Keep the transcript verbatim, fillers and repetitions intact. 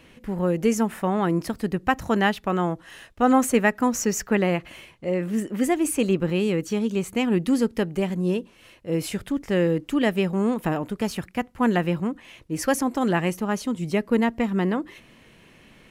pour euh, des enfants, une sorte de patronage pendant, pendant ces vacances scolaires. Euh, vous, vous avez célébré, euh, Thierry Glessner, le douze octobre dernier, euh, sur tout, le, tout l'Aveyron, enfin en tout cas sur quatre points de l'Aveyron, les soixante ans de la restauration du diaconat permanent.